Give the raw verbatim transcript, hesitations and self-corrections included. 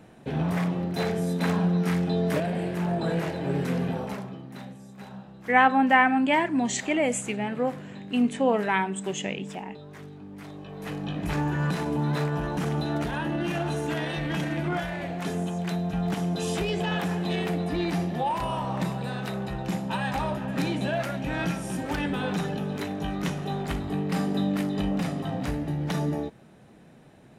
روان‌درمانگر مشکل استیون رو اینطور رمزگشایی کرد: